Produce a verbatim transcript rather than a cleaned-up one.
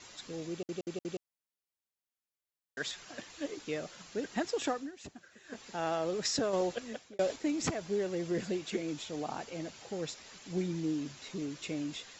school, we did, we did, we did you know, with pencil sharpeners. Uh, so, you know, things have really, really changed a lot. And of course, we need to change